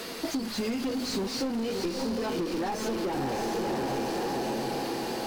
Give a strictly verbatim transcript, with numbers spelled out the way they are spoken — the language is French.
Attitude, son sommet est couvert de glace éternelle.